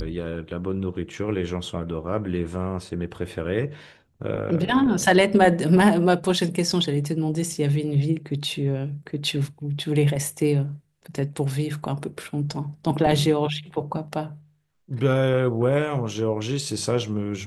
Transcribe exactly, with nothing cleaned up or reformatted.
Il y a de la bonne nourriture, les gens sont adorables, les vins, c'est mes préférés. Euh, Bien, ça allait être ma, ma, ma prochaine question. J'allais te demander s'il y avait une ville que tu, euh, que tu, où tu voulais rester, euh, peut-être pour vivre quoi, un peu plus longtemps. Donc la Géorgie, pourquoi pas? ben ouais, en Géorgie, c'est ça, je me, je